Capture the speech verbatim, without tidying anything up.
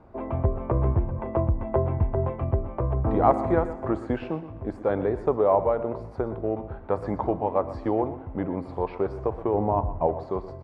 Die Askias Precision ist ein Laserbearbeitungszentrum, das in Kooperation mit unserer Schwesterfirma Auxos